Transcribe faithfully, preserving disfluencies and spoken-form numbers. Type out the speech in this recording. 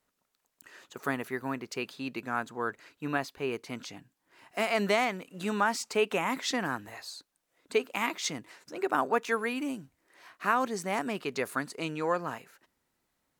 So friend, if you're going to take heed to God's word, you must pay attention. And then you must take action on this. Take action. Think about what you're reading. How does that make a difference in your life?